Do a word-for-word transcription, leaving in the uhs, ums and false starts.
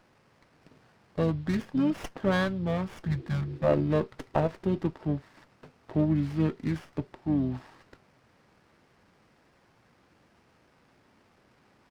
A business plan must be developed after the proposal is approved.